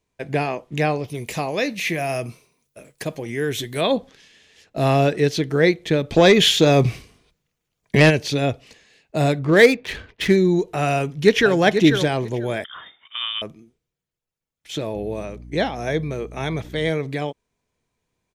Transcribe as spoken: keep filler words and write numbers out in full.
at Gal- Gallatin College uh, a couple years ago. Uh, it's a great uh, place, uh, and it's uh, uh, great to uh, get your electives uh, get your, out of the your, way. Um, so, uh, yeah, I'm a, I'm a fan of Gallatin.